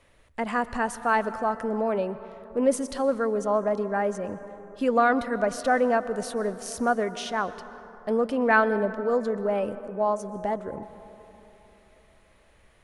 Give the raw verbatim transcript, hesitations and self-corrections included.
At half past five o'clock in the morning, when Missus Tulliver was already rising, he alarmed her by starting up with a sort of smothered shout and looking round in a bewildered way at the walls of the bedroom.